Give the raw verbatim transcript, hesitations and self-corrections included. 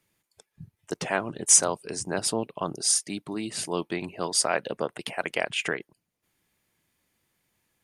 The town itself is nestled on the steeply sloping hillside above the Kattegat Strait.